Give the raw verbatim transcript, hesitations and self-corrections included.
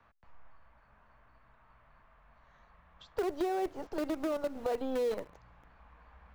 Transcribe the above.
Что делать, если ребенок болеет?